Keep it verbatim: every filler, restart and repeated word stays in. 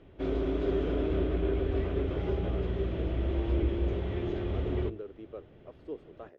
ہمدردی پر افسوس ہوتا ہے۔